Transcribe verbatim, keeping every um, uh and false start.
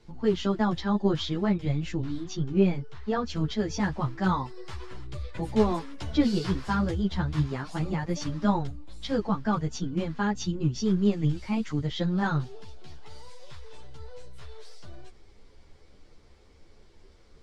会收到超过十万人署名请愿，要求撤下广告。不过，这也引发了一场以牙还牙的行动，撤广告的请愿发起女性面临开除的声浪。